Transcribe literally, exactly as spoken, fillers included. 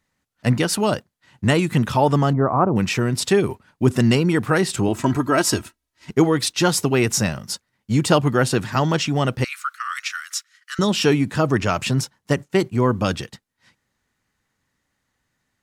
And guess what? Now you can call them on your auto insurance too with the Name Your Price tool from Progressive. It works just the way it sounds. You tell Progressive how much you want to pay for car insurance, and they'll show you coverage options that fit your budget.